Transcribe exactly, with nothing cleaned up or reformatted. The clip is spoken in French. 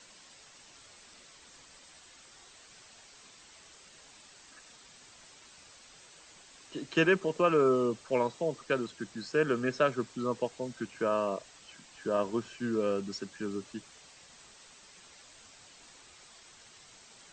Quel est pour toi, le, pour l'instant, en tout cas de ce que tu sais, le message le plus important que tu as, tu, tu as reçu euh, de cette philosophie?